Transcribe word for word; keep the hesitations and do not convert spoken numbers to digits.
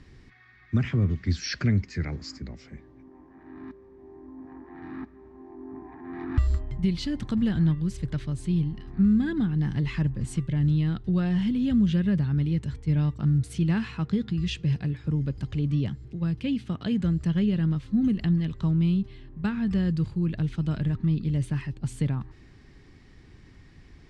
مرحبا بلقيس، وشكرا كثير على الاستضافة. دلشاد، قبل أن نغوص في التفاصيل، ما معنى الحرب السبرانية؟ وهل هي مجرد عملية اختراق أم سلاح حقيقي يشبه الحروب التقليدية؟ وكيف أيضا تغير مفهوم الأمن القومي بعد دخول الفضاء الرقمي إلى ساحة الصراع؟